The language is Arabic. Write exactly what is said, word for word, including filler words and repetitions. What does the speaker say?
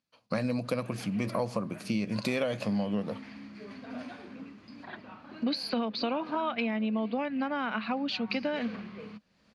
مع إني ممكن آكل في البيت أوفر بكتير، أنتِ إيه رأيِك في الموضوع ده؟ بُص، هو بصراحة يعني موضوع إن أنا أحوّش وكده